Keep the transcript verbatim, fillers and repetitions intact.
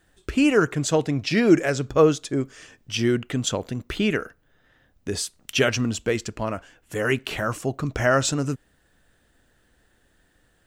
Peter consulting Jude as opposed to Jude consulting Peter. This judgment is based upon a very careful comparison of the